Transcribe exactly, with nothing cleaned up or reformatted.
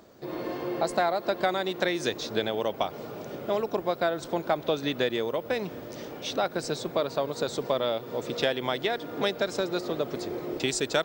Asta arată ca în anii treizeci din Europa. E un lucru pe care îl spun cam toți liderii europeni și dacă se supără sau nu se supără oficialii maghiari, mă interesează destul de puțin. Ei se ceartă